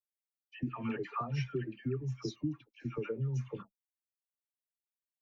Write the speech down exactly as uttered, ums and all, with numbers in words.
Die amerikanische Regierung versucht, die Verwendung von